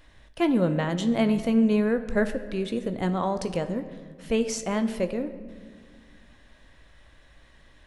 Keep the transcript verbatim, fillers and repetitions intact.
Can you imagine anything nearer perfect beauty than Emma altogether, face and figure?